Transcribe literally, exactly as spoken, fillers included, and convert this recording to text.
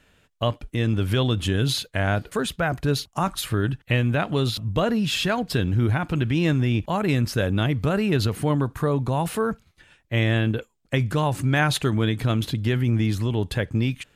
up in the Villages at First Baptist Oxford, and that was Buddy Shelton, who happened to be in the audience that night. Buddy is a former pro golfer and a golf master when it comes to giving these little techniques